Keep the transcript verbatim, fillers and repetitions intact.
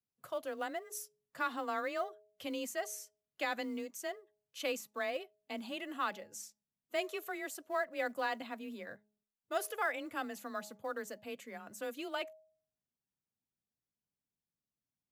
Coulter Lemons, Kahilariel, Kinesis, Gavin Knutson, Chase Bray, and Hayden Hodges. Thank you for your support. We are glad to have you here. Most of our income is from our supporters at Patreon, so if you like